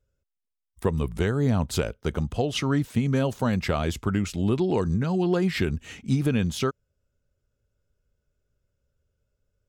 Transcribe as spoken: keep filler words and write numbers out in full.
From the very outset, the compulsory female franchise produced little or no elation, even in certain